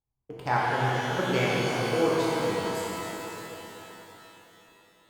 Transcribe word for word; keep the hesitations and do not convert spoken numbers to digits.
The captain of a gang of orcs.